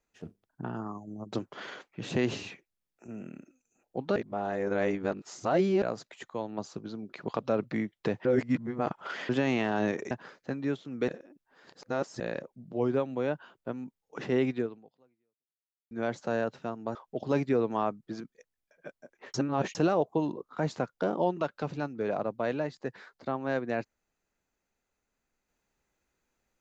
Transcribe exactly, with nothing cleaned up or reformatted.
Ha, anladım. Bir şey hmm, o da Bay Raven sayı biraz küçük olması bizimki bu kadar büyük de öyle gibi bir Hocam yani sen diyorsun be mesela, e, boydan boya ben şeye gidiyordum okula gidiyordum. Üniversite hayatı falan bak okula gidiyordum abi bizim bizim mesela okul kaç dakika on dakika falan böyle arabayla işte tramvaya biner